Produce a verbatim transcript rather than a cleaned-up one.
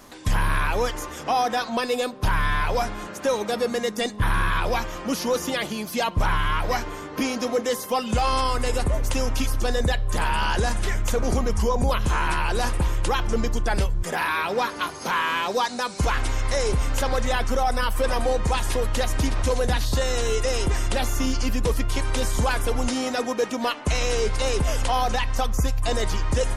Cowards, all that money and power. Still give a minute and hour. Musho see a him for power. Been doing this for long, nigga. Still keep spending that dollar. Sebu humi kuwa mua hala. Rap no mikuta no grawa. A power na ba. Hey, somebody I grow now finna more bass, so just keep throwing that shade. Hey, let's see if you go if you keep this swag. So when you na go be do my age. Hey, all that toxic energy.